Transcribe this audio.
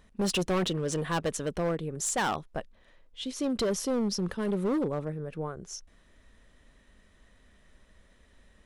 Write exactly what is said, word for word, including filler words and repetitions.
Mister Thornton was in habits of authority himself, but she seemed to assume some kind of rule over him at once.